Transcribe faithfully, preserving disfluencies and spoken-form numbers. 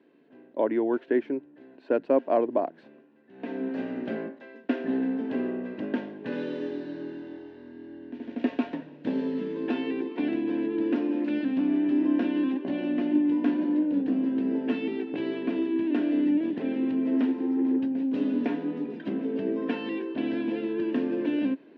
audio workstation sets up out of the box.